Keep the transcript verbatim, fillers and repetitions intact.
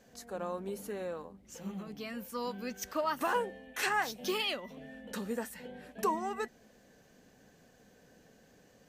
力を見せよ。その幻想をぶち壊す。挽回。聞けよ。飛び出せ動物。